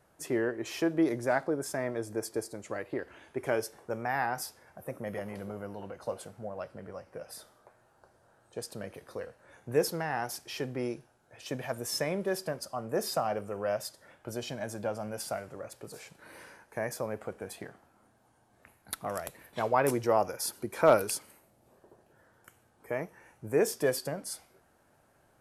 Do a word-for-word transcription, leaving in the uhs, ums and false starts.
here it should be exactly the same as this distance right here, because the mass, I think maybe I need to move it a little bit closer, more like maybe like this, just to make it clear. This mass should be should have the same distance on this side of the rest position as it does on this side of the rest position. Okay, so let me put this here. All right, now why did we draw this? Because, okay, this distance